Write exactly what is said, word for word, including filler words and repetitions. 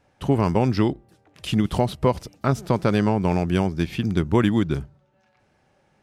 trouve un banjo qui nous transporte instantanément dans l'ambiance des films de Bollywood.